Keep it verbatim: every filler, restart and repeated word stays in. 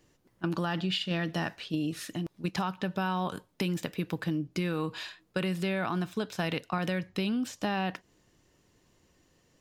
I'm glad you shared that piece. And we talked about things that people can do, but is there, on the flip side, are there things that